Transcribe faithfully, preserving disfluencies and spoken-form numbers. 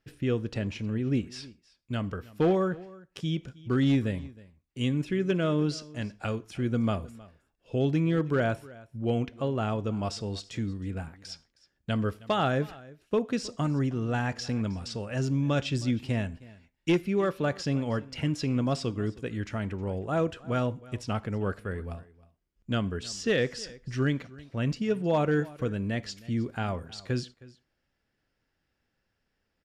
feel the tension release. Number four, keep breathing. In through the nose and out through the mouth. Holding your breath won't allow the muscles to relax. Number five, focus on relaxing the muscle as much as you can. If you are flexing or tensing the muscle group that you're trying to roll out, well, it's not going to work very well. Number six, drink plenty of water for the next few hours, because